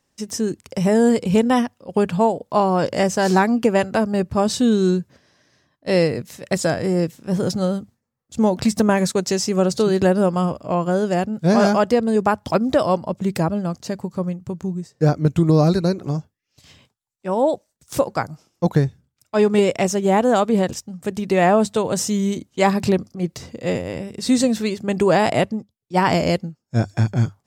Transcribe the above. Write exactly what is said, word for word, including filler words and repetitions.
tid havde henna rødt hår og altså lange gevanter med påsyede, øh, altså øh, hvad hedder sådan noget, små klistermærker, skulle jeg til at sige, hvor der stod et eller andet om at, at redde verden, ja, ja. Og, og dermed jo bare drømte om at blive gammel nok til at kunne komme ind på Boogies. Ja, men du nåede aldrig derind, eller? Jo, få gange. Okay. Og jo med altså hjertet op i halsen, fordi det er jo at stå og sige, jeg har glemt mit øh, sygesikringsbevis, men du er atten, jeg er atten. Ja, ja, ja.